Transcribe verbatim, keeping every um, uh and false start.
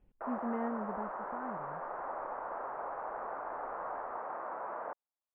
He's a man in the best society.